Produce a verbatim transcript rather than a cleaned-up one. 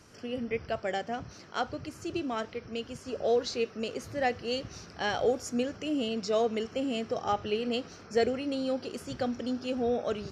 Three hundred का पड़ा था। आपको किसी भी मार्केट में किसी और शेप में इस तरह के ओट्स मिलते हैं, जौ मिलते हैं तो आप ले लें। ज़रूरी नहीं हो कि इसी कंपनी के हों और